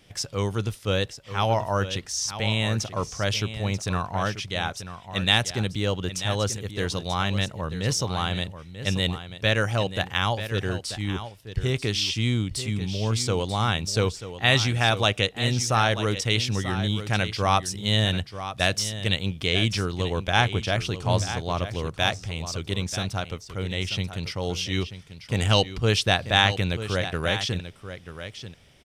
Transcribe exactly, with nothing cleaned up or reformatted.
over the foot, how our arch expands, our pressure points and our arch gaps, and that's going to be able to tell us if there's alignment or misalignment, and then better help the outfitter to pick a shoe to more so align. So as you have like an inside rotation where your knee kind of drops in, that's going to engage your lower back, which actually causes a lot of lower back pain. So getting some type of pronation control shoe can help push that back in the correct direction.